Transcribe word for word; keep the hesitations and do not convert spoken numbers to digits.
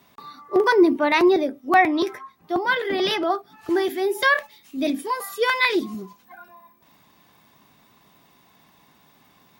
Un contemporáneo de Wernicke tomó el relevo como defensor del funcionalismo.